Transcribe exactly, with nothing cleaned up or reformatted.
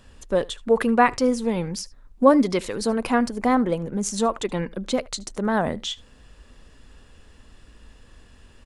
but, walking back to his rooms, wondered if it was on account of the gambling that Missus Octagon objected to the marriage.